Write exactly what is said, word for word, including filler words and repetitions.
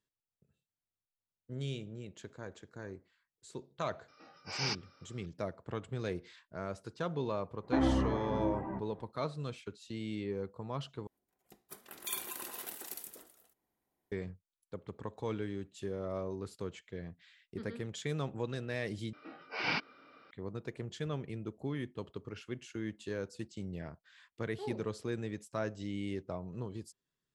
Ні, ні, чекай, чекай. Слу- Так, Джміль, Джміль, так, про Джмілей. Е, Стаття була про те, що було показано, що ці комашки, вони, тобто проколюють е, листочки, і Мгм. таким чином вони не їдять. Вони таким чином індукують, тобто пришвидшують е, цвітіння, перехід Ну, рослини від стадії там, ну, від